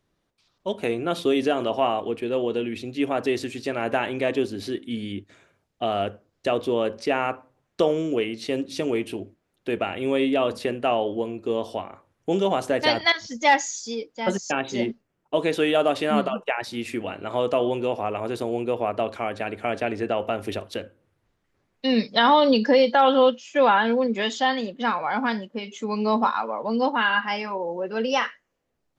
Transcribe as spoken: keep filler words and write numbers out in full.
OK，那所以这样的话，我觉得我的旅行计划这一次去加拿大，应该就只是以呃叫做加东为先先为主，对吧？因为要先到温哥华，温哥华是在那加，那是加西，加它是加西。西。OK，所以要到先要到嗯，加西去玩，然后到温哥华，然后再从温哥华到卡尔加里，卡尔加里再到班夫小镇。嗯，然后你可以到时候去玩，如果你觉得山里你不想玩的话，你可以去温哥华玩。温哥华还有维多利亚。